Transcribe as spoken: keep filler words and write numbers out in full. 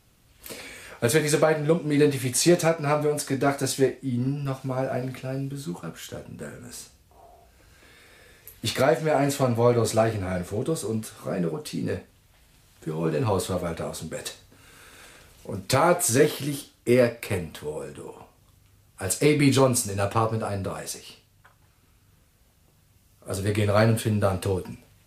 Als wir diese beiden Lumpen identifiziert hatten, haben wir uns gedacht, dass wir ihnen nochmal einen kleinen Besuch abstatten, Delvis. Ich greife mir eins von Waldos Leichenhallenfotos und reine Routine. Wir holen den Hausverwalter aus dem Bett. Und tatsächlich, er kennt Waldo. Als A B Johnson in Apartment einunddreißig. Also wir gehen rein und finden da einen Toten.